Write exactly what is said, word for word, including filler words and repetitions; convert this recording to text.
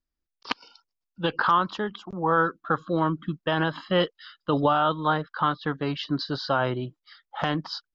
The concerts were performed to benefit the Wildlife Conservation Society, hence